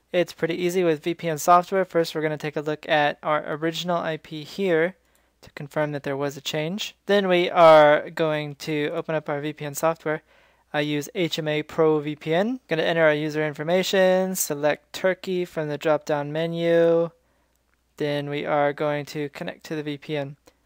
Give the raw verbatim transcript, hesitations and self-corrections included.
It's pretty easy with V P N software. First, we're going to take a look at our original I P here to confirm that there was a change. Then we are going to open up our V P N software. I use H M A Pro V P N. I'm going to enter our user information, select Turkey from the drop-down menu. Then we are going to connect to the V P N.